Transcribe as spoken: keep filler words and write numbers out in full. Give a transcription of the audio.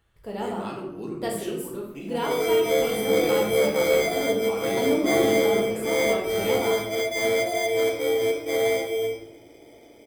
करावा. तसेच ग्रामपंचायत